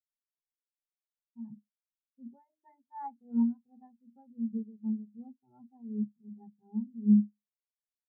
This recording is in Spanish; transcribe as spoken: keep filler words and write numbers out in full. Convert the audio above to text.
Mm. Tú puedes pensar que van a tratar su caso incluso cuando tú estabas ahí, lo trataban bien.